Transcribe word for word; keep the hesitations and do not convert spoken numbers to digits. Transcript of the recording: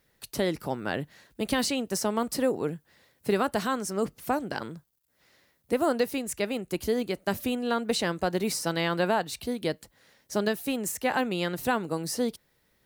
cocktail kommer, men kanske inte som man tror, för det var inte han som uppfann den. Det var under finska vinterkriget, när Finland bekämpade ryssarna i andra världskriget, som den finska armén framgångsrikt